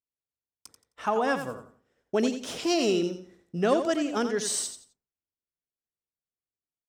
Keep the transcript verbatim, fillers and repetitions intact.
However, when he came, nobody understood.